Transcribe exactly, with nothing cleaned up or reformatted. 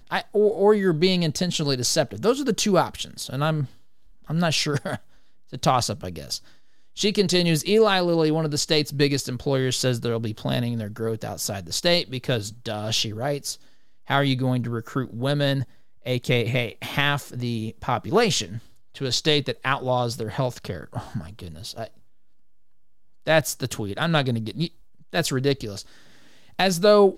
I, or, or you're being intentionally deceptive. Those are the two options, and I'm I'm not sure. It's a toss-up, I guess. She continues, Eli Lilly, one of the state's biggest employers, says they'll be planning their growth outside the state because, duh, she writes, how are you going to recruit women, a k a half the population, to a state that outlaws their health care? Oh, my goodness. I, that's the tweet. I'm not going to get... That's ridiculous. As though